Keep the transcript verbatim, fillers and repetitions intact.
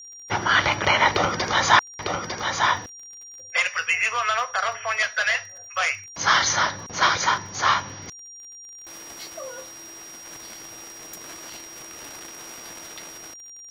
మాల ఎక్కడైనా దొరుకుతుందా సార్? దొరుకుతుందా సార్? నేను ఇప్పుడు బిజీగా ఉన్నాను, తర్వాత ఫోన్ చేస్తానే. Bye. Sir sir sir sir sir